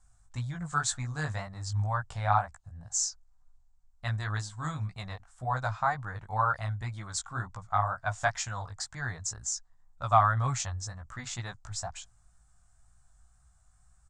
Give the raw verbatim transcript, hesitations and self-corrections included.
The universe we live in is more chaotic than this, and there is room in it for the hybrid or ambiguous group of our affectional experiences, of our emotions and appreciative perception.